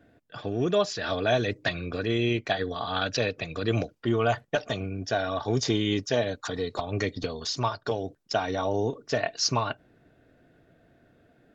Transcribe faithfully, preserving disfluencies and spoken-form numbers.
好多時候咧，你定嗰啲計劃啊，即係定嗰啲目標咧，一定就好似即係佢哋講嘅叫做 SMART goal，就係有即係 SMART。